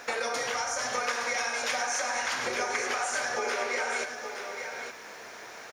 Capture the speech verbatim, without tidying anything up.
¿Qué es lo que pasa en Colombia, mi casa? ¿Qué es lo que pasa en Colombia, mi casa?